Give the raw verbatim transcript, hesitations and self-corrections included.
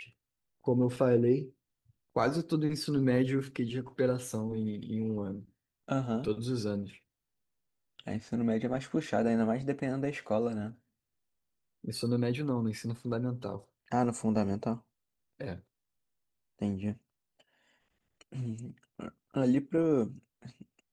Como eu falei, quase todo o ensino médio eu fiquei de recuperação em, em um ano, Aham. todos os anos. A ensino médio é mais puxado, ainda mais dependendo da escola, né? Ensino médio não, no ensino fundamental. Ah, no fundamental. É. Entendi. Ali pro.